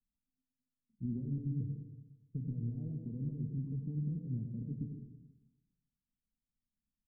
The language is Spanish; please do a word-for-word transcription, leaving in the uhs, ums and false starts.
Igualmente, se traslada la corona de cinco puntas en la parte superior.